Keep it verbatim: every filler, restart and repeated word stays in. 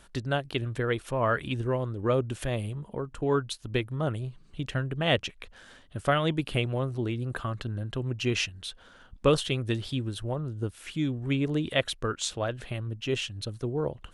did not get him very far either on the road to fame or towards the big money, he turned to magic, and finally became one of the leading continental magicians, boasting that he was one of the few really expert sleight-of-hand magicians of the world.